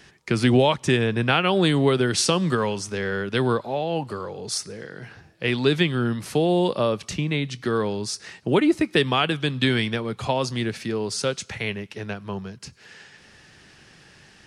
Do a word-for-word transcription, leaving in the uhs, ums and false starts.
Because we walked in, and not only were there some girls there, there were all girls there. A living room full of teenage girls. And what do you think they might have been doing that would cause me to feel such panic in that moment?